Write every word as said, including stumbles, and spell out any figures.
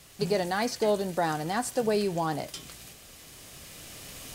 You get a nice golden brown, and that's the way you want it.